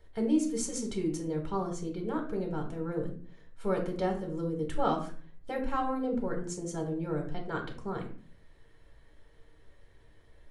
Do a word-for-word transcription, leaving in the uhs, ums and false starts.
and these vicissitudes in their policy did not bring about their ruin, for at the death of Louis the Twelfth, their power and importance in southern Europe had not declined.